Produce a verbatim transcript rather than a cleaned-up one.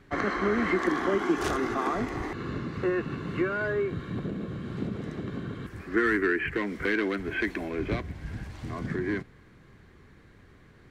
Just moves you completely sun-tied. It's J. Very, very strong, Peter, when the signal is up. Not through here.